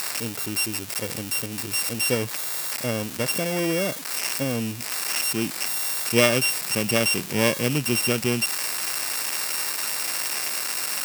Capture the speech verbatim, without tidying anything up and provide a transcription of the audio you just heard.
increases and changes. And so um, that's kind of where we're at. Um, sweet. Yeah, it's fantastic. Well, let me just jump in.